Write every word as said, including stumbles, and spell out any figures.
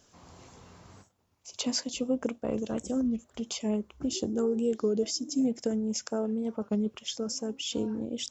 сейчас хочу в игры поиграть а он не включает пишет долгие годы в сети никто не искал меня пока не пришло сообщение и что